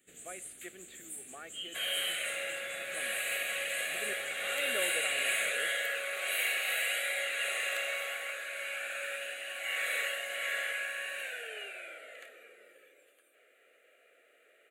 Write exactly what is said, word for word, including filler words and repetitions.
advice given to my kids. Even if I know that I know better.